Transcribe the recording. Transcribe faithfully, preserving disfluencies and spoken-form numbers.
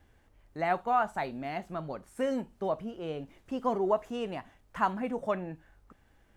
แล้วก็ใส่แมสมาหมดซึ่งตัวพี่เองพี่ก็รู้ว่าพี่เนี่ยทำให้ทุกคน